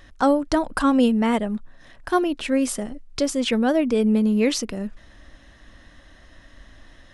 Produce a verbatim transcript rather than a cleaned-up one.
Oh, don't call me madam. Call me Teresa, just as your mother did many years ago.